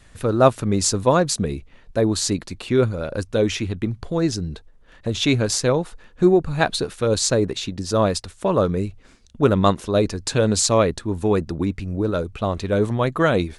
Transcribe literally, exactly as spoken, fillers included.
If her love for me survives me, they will seek to cure her as though she had been poisoned, and she herself, who will perhaps at first say that she desires to follow me, will a month later turn aside to avoid the weeping willow planted over my grave.